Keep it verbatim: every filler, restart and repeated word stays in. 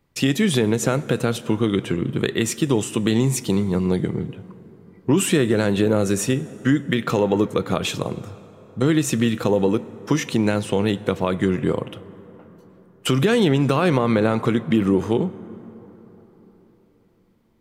Tiyeti üzerine Sankt Petersburg'a götürüldü ve eski dostu Belinski'nin yanına gömüldü. Rusya'ya gelen cenazesi büyük bir kalabalıkla karşılandı. Böylesi bir kalabalık Pushkin'den sonra ilk defa görülüyordu. Turgenev'in daima melankolik bir ruhu,